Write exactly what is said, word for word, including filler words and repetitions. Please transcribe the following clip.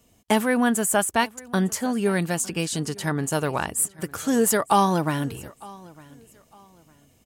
Everyone's a suspect Everyone's until a suspect your investigation until determines your otherwise. The clues are all around you.